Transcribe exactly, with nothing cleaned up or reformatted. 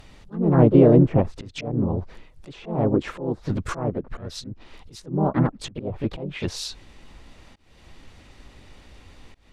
When an ideal interest is general, the share which falls to the private person is the more apt to be efficacious.